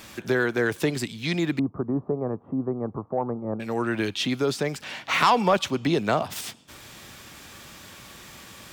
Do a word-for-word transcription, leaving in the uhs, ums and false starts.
There, there are things that you need to be producing and achieving and performing in in order to achieve those things. How much would be enough?